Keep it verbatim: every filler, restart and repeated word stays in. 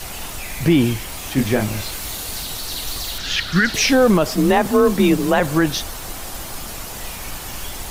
be too generous. Scripture must never be leveraged